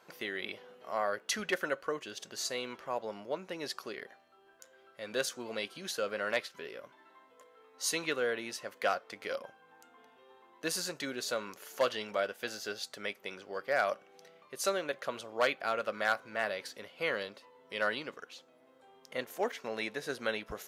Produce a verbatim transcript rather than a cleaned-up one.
theory are two different approaches to the same problem, one thing is clear, and this we will make use of in our next video. Singularities have got to go. This isn't due to some fudging by the physicists to make things work out. It's something that comes right out of the mathematics inherent in our universe. And fortunately, this has many profound